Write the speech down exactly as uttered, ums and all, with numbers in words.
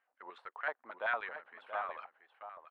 It was the cracked medallion of his father.